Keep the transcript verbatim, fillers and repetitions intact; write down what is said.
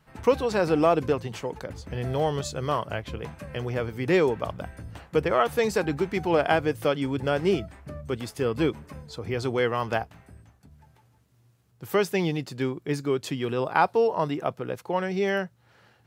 Pro Tools has a lot of built-in shortcuts, an enormous amount actually, and we have a video about that. But there are things that the good people at Avid thought you would not need, but you still do. So here's a way around that. The first thing you need to do is go to your little apple on the upper left corner here,